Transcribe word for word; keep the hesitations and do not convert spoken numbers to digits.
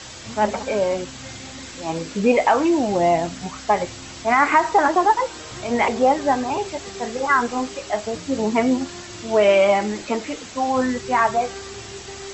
فرق آه، يعني كبير قوي ومختلف. يعني انا حاسه مثلا ان اجيال زمان كانت التربيه عندهم شيء اساسي مهم، وكان في اصول، في عادات